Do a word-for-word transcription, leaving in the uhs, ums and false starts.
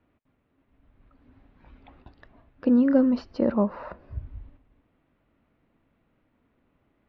книга мастеров.